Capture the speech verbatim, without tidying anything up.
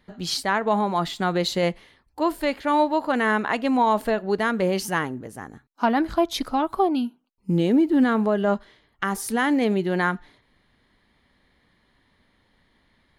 بیشتر با هم آشنا بشه. گفت فکرامو بکنم، اگه موافق بودم بهش زنگ بزنم. حالا میخوای چی کار کنی؟ نمیدونم والا، اصلا نمیدونم.